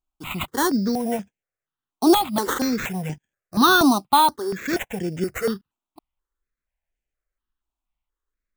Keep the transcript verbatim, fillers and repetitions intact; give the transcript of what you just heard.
и сестра Дуня. У нас большая семья. Мама, папа и шестеро детей.